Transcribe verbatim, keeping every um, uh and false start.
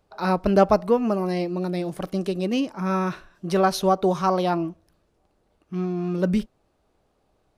Uh, pendapat gue mengenai mengenai overthinking ini uh, jelas suatu hal yang hmm, lebih